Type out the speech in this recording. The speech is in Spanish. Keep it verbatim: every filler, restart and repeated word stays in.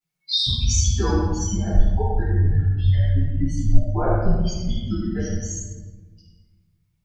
Su visita oficial comprende el vigésimocuarto distrito de París.